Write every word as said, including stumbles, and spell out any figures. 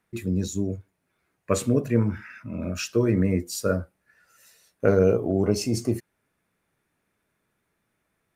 внизу. Посмотрим, что имеется у Российской Федерации.